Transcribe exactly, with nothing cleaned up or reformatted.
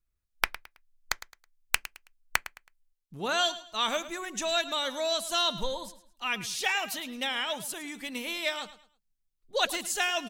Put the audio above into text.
Well, I hope you enjoyed my raw samples. I'm shouting now so you can hear what it sounds